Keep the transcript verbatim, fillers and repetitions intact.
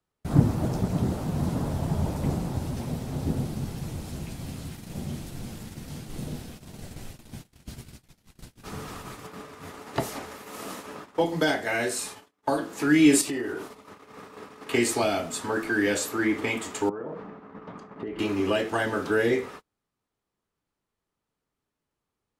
Welcome back, guys. Part three is here. Case Labs Mercury S three paint tutorial. Taking the light primer gray